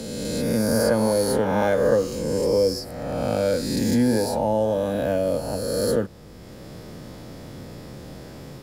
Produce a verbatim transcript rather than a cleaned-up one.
in some ways, sort of my approach was uh, to do this all on a, a sort of